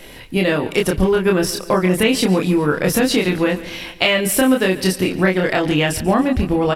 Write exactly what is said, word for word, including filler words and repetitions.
you know, it's a polygamous organization, what you were associated with. And some of the, just the regular L D S Mormon people were like,